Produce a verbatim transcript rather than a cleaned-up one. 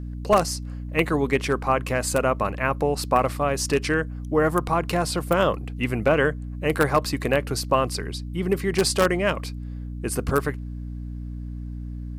Plus, Anchor will get your podcast set up on Apple, Spotify, Stitcher, wherever podcasts are found. Even better, Anchor helps you connect with sponsors, even if you're just starting out. It's the perfect